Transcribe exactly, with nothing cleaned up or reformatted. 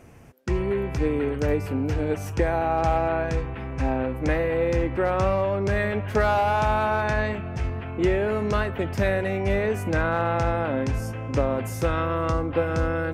Easy race in the sky, have made grown men cry. You might think tanning is nice, but sunburn